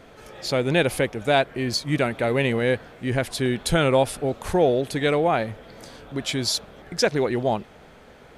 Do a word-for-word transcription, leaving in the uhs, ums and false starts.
So the net effect of that is you don't go anywhere, you have to turn it off or crawl to get away, which is exactly what you want.